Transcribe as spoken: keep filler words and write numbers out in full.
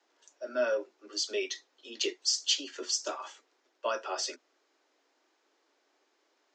Amr was made Egypt's chief of staff, bypassing